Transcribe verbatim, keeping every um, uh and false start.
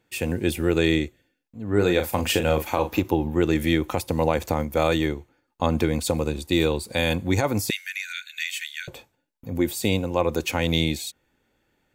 is really, really a function of how people really view customer lifetime value on doing some of those deals. And we haven't seen many of that in Asia yet. And we've seen a lot of the Chinese